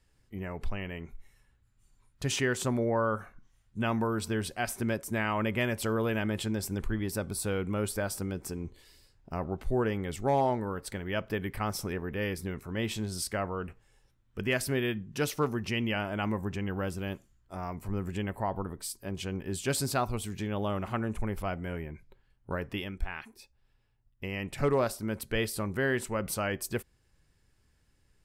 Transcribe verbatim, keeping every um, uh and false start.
you know, planning to share some more numbers. There's estimates now. And again, it's early. And I mentioned this in the previous episode. Most estimates and uh, reporting is wrong, or it's going to be updated constantly every day as new information is discovered. But the estimated just for Virginia, and I'm a Virginia resident um, from the Virginia Cooperative Extension, is just in Southwest Virginia alone, one hundred twenty-five million dollars, right? The impact. And total estimates based on various websites, different